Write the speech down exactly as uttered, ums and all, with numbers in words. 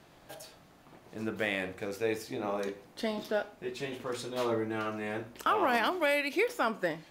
in the band because they, you know, they changed up. They change personnel every now and then. All um, right, I'm ready to hear something.